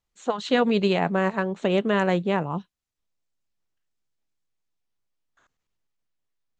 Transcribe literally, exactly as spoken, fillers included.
โซเชียลมีเดียมาทางเฟซมาอะไรเงี้ยเหรอ